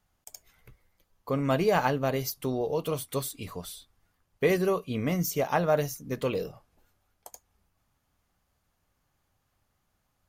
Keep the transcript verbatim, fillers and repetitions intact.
Con María Álvarez tuvo otros dos hijos: Pedro y Mencía Álvarez de Toledo.